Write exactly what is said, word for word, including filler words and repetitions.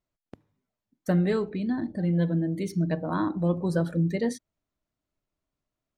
També opina que l'independentisme català vol posar fronteres